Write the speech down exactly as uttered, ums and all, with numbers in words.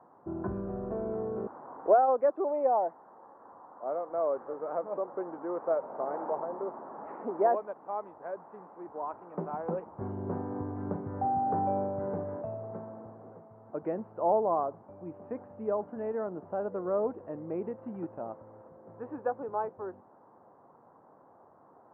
Well, guess where we are? I don't know. Does it have something to do with that sign behind us? Yes. The one that Tommy's head seems to be blocking entirely. Against all odds, we fixed the alternator on the side of the road and made it to Utah. This is definitely my first